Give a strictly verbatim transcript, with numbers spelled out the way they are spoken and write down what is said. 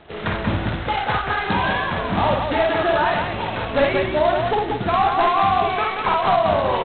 好，接着来，雷魔。